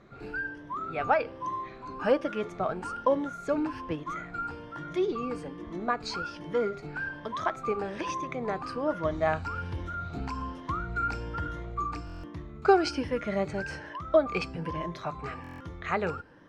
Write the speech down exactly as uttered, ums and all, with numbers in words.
Jawohl, heute geht's bei uns um Sumpfbeete. Die sind matschig, wild und trotzdem richtige Naturwunder. Gummistiefel gerettet und ich bin wieder im Trocknen. Hallo!